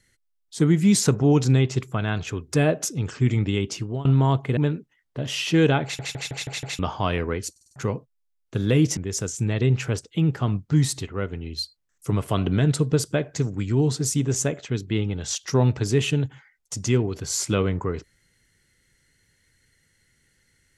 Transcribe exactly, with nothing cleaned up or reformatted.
So we've used subordinated financial debt, including the A T one market, that should actually the higher rates drop. The later this as net interest income boosted revenues. From a fundamental perspective, we also see the sector as being in a strong position to deal with the slowing growth.